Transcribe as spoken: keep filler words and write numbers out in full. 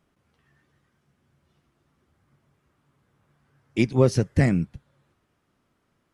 It was a tent.